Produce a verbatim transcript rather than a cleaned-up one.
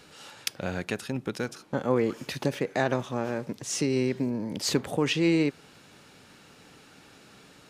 Euh, Catherine, peut-être ? Oui, tout à fait. Alors, euh, c'est ce projet